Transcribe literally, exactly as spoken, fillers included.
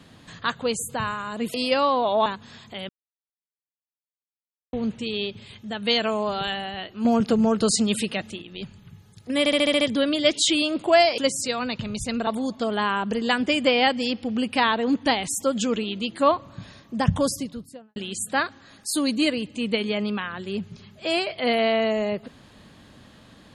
a questa riforma. Io ho eh, punti davvero eh, molto molto significativi. Nel duemilacinque, riflessione che mi sembra avuto la brillante idea di pubblicare un testo giuridico da costituzionalista sui diritti degli animali e eh,